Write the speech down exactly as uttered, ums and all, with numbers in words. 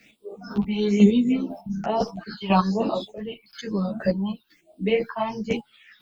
mbwirira ibibi a kugira ngo akore iby ubuhakanyi b kandi